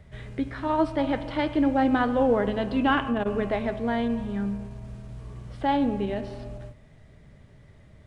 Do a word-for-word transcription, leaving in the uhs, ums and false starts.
Because they have taken away my Lord, and I do not know where they have lain him. Saying this,